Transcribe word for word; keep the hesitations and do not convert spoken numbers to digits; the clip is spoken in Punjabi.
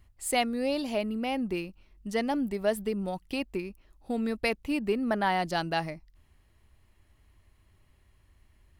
ਸੈਮੁਐਲ ਹੈਨੀਮੈਨ ਦੇ ਜਨਮ ਦਿਵਸ ਦੇ ਮੌਕੇ ਤੇ ਹੋੰਮਿਓਪੈਥੀ ਦਿਨ ਮਨਾਇਆ ਜਾਂਦਾ ਹੈ।